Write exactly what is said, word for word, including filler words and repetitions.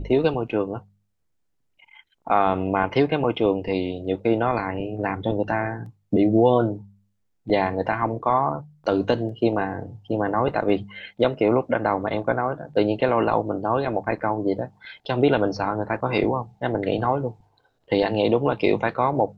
thiếu cái môi trường á. Ờ, mà thiếu cái môi trường thì nhiều khi nó lại làm cho người ta bị quên, và người ta không có tự tin khi mà khi mà nói. Tại vì giống kiểu lúc ban đầu mà em có nói đó, tự nhiên cái lâu lâu mình nói ra một hai câu gì đó, chứ không biết là mình sợ người ta có hiểu không, nên mình nghĩ nói luôn. Thì anh nghĩ đúng là kiểu phải có một